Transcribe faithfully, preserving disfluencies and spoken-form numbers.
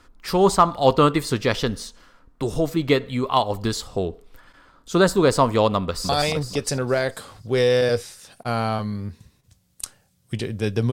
throw some alternative suggestions to hopefully get you out of this hole. So let's look at some of your numbers. Mine gets in a wreck with um, we the the